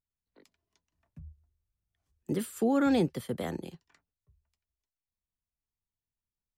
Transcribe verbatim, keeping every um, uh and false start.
Det får hon inte för Benny.